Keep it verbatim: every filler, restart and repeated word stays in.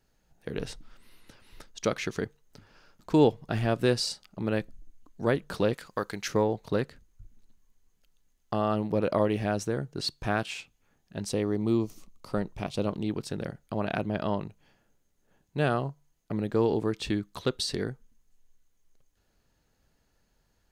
There it is. Structure free. Cool. I have this. I'm going to right click or control click on what it already has there, this patch, and say remove current patch. I don't need what's in there. I want to add my own. Now I'm going to go over to clips here.